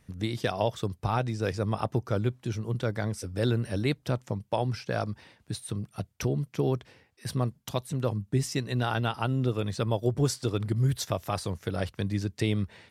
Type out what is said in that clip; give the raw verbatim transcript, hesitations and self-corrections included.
wie ich ja auch so ein paar dieser, ich sag mal, apokalyptischen Untergangswellen erlebt hat, vom Baumsterben bis zum Atomtod, ist man trotzdem doch ein bisschen in einer anderen, ich sag mal, robusteren Gemütsverfassung vielleicht, wenn diese Themen